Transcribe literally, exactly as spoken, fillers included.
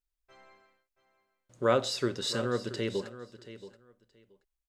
Routes through the center of the table.